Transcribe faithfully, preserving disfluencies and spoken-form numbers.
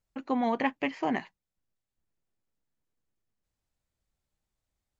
como otras personas.